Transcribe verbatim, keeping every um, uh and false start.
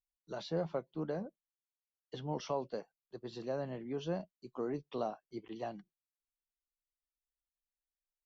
La seva factura és molt solta, de pinzellada nerviosa i colorit clar i brillant.